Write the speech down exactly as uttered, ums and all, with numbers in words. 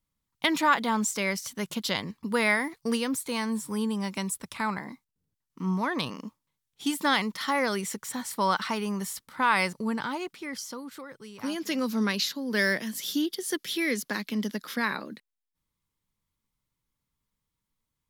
and trot downstairs to the kitchen, where Liam stands leaning against the counter, mourning. He's not entirely successful at hiding the surprise when I appear so shortly, glancing after- over my shoulder as he disappears back into the crowd.